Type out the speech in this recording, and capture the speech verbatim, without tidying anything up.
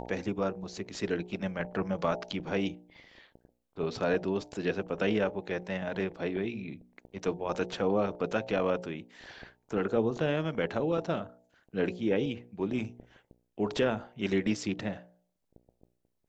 पहली बार मुझसे किसी लड़की ने मेट्रो में बात की भाई, तो सारे दोस्त जैसे पता ही है आपको कहते हैं अरे भाई भाई ये तो बहुत अच्छा हुआ, पता क्या बात हुई। तो लड़का बोलता है मैं बैठा हुआ था, लड़की आई बोली उठ जा ये लेडी सीट है।